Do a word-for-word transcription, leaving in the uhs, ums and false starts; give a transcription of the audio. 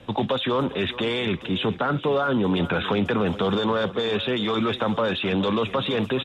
La preocupación es que el que hizo tanto daño mientras fue interventor de nueve E P S y hoy lo están padeciendo los pacientes,